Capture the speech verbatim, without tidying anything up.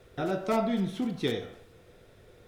Elle a tendu une souricière.